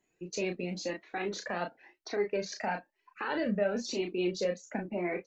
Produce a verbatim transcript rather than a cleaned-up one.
Championship, French Cup, Turkish Cup. How do those championships compare